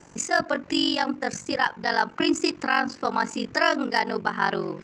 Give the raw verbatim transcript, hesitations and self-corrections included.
seperti yang tersirat dalam prinsip transformasi Terengganu Baharu.